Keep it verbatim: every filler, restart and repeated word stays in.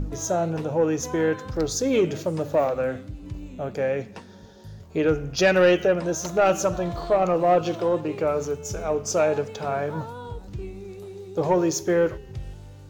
the Son and the Holy Spirit proceed from the Father. Okay? He doesn't generate them, and this is not something chronological because it's outside of time. The Holy Spirit